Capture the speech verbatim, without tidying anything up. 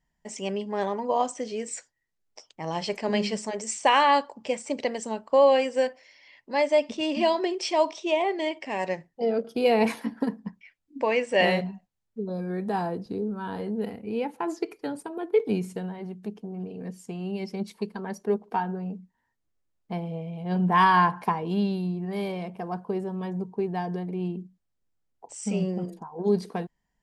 Assim, a minha irmã, ela não gosta disso. Ela acha que é uma Hum. encheção de saco, que é sempre a mesma coisa, mas é que realmente é o que é, né, cara. É o que é. Pois É, é. é verdade, mas é. E a fase de criança é uma delícia, né? De pequenininho assim, a gente fica mais preocupado em é, andar, cair, né? Aquela coisa mais do cuidado ali com, com Sim. saúde, com